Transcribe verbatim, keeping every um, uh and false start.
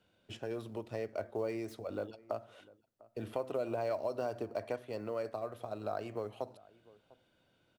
مش هيظبط هيبقى كويس ولا لا. الفترة اللي هيقعدها هتبقى كافية ان هو يتعرف على اللعيبة ويحط